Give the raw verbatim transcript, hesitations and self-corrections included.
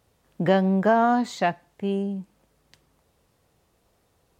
Ganga Shakti.